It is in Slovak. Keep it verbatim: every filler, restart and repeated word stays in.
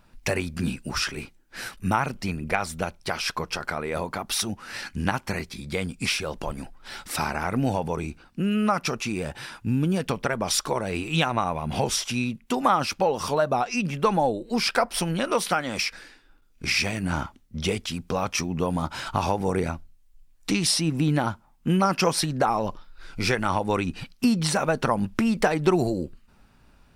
Tri dni ušli. Martin gazda ťažko čakal jeho kapsu. Na tretí deň išiel po ňu. Farár mu hovorí: na čo ti je? Mne to treba skorej, ja mávam hostí, tu máš pol chleba, iď domov, už kapsu nedostaneš. Žena, deti plačú doma a hovoria: ty si vina, na čo si dal? Žena hovorí: iď za vetrom, pýtaj druhú.